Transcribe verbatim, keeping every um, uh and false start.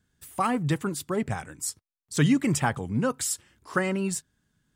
five different spray patterns, so you can tackle nooks, crannies,